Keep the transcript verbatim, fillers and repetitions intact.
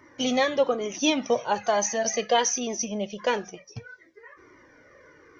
declinando con el tiempo hasta hacerse casi insignificante.